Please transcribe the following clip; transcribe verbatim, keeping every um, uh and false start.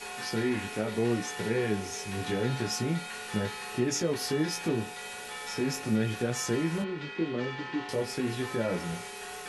isso aí, G T A dois, três, em diante, assim, né? Que esse é o sexto, sexto, né? G T A seis não tem mais do que só seis G T As, né?